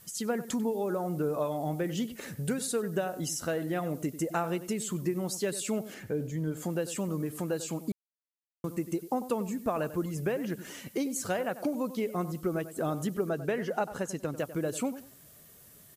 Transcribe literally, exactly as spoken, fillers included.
Festival Tomorrowland en Belgique. Deux soldats israéliens ont été arrêtés sous dénonciation d'une fondation nommée Fondation I. Ont été entendus par la police belge et Israël a convoqué un diplomate, un diplomate belge après cette interpellation.